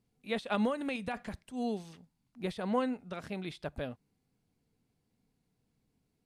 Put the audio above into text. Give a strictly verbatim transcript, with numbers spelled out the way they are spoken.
יש המון מידע כתוב, יש המון דרכים להשתפר.